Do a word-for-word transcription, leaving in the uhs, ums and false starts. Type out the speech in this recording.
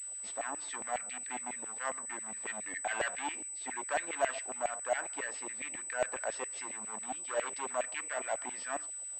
expérience sur mardi premier novembre deux mille vingt-deux. À l'abbé, sur le cannelage au matin qui a servi de cadre à cette cérémonie qui a été marquée par la présence